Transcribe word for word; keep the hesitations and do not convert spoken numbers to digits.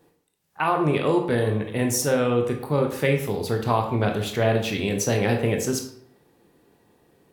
out in the open. And so the quote faithfuls are talking about their strategy and saying, I think it's this